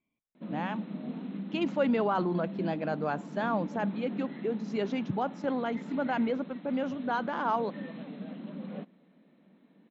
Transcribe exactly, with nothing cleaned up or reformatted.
né? Quem foi meu aluno aqui na graduação sabia que eu, eu dizia, gente, bota o celular em cima da mesa para me ajudar a dar aula.